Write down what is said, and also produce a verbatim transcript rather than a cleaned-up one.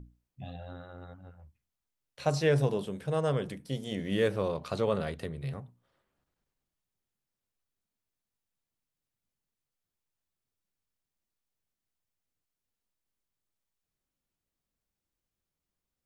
아, 타지에서도 좀 편안함을 느끼기 위해서 가져가는 아이템이네요.